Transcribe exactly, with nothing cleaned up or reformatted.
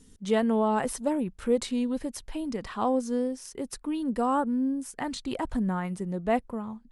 Genoa is very pretty with its painted houses, its green gardens, and the Apennines in the background.